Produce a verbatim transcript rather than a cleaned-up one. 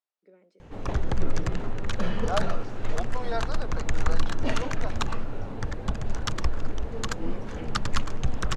güvenceli. Yani olduğu yerde de pek güvenceli yok da.